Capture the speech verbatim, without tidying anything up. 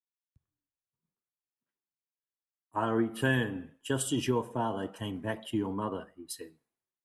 "I returned just as your father came back to your mother," he said.